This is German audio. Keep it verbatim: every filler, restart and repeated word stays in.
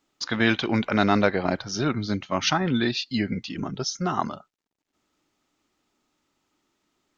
Ausgewählte und aneinandergereihte Silben sind wahrscheinlich irgendjemandes Name.